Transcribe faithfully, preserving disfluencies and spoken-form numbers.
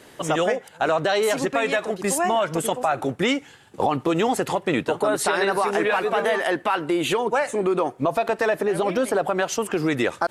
mille euros. Alors derrière, si j'ai pas eu d'accomplissement, je me sens pas accompli. Rendre le pognon, c'est trente minutes. Pourquoi, hein. Ça n'a rien à voir. Elle parle pas d'elle, elle parle des gens ouais. qui sont dedans. Mais enfin, quand elle a fait les enjeux, c'est la première chose que je voulais dire.